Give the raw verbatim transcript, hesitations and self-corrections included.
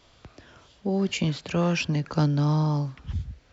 очень страшный канал